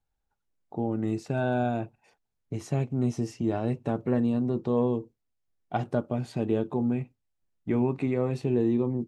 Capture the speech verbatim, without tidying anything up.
con esa, esa necesidad de estar planeando todo, hasta pasaría a comer. Yo porque yo a veces le digo a mi